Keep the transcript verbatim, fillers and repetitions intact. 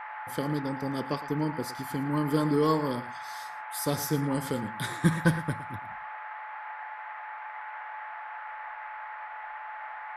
Enfermé dans ton appartement parce qu'il fait moins vingt dehors, euh, ça c'est moins fun.